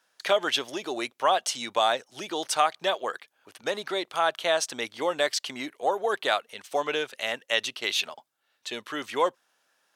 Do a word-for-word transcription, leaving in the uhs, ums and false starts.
Coverage of Legal Week brought to you by Legal Talk Network, with many great podcasts to make your next commute or workout informative and educational. To improve your